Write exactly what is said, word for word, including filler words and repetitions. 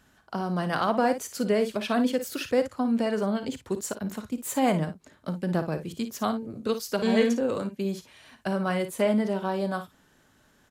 äh, meine Arbeit, zu der ich wahrscheinlich jetzt zu spät kommen werde, sondern ich putze einfach die Zähne und bin dabei, wie ich die Zahnbürste mhm. halte und wie ich äh, meine Zähne der Reihe nach